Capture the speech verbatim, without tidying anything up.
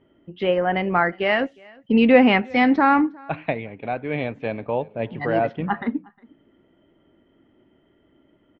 Jalen and Marcus. Can you do a handstand, Tom? I cannot do a handstand, Nicole. Thank you for asking.